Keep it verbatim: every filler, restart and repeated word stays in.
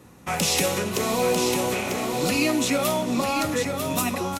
Sheldon Grove, Liam Joe, Margaret, Michael.